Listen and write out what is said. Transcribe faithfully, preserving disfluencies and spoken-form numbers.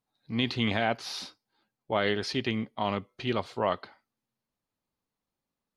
knitting hats while sitting on a pile of rock.